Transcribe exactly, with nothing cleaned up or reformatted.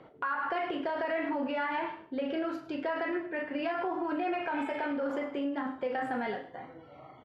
आपका टीकाकरण हो गया है, लेकिन उस टीकाकरण प्रक्रिया को होने में कम से कम दो से तीन हफ्ते का समय लगता है।